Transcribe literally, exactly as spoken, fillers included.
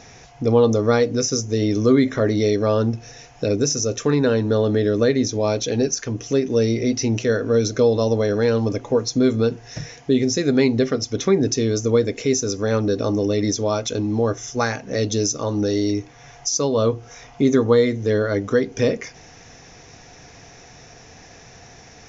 The one on the right, this is the Louis Cartier Ronde. So this is a twenty-nine millimeter ladies watch, and it's completely eighteen karat rose gold all the way around with a quartz movement. But you can see the main difference between the two is the way the case is rounded on the ladies watch and more flat edges on the Solo. Either way, they're a great pick.